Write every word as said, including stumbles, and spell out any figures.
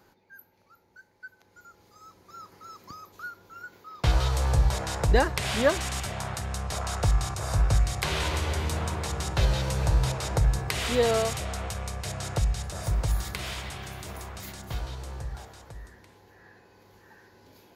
Dah, diam. Ya.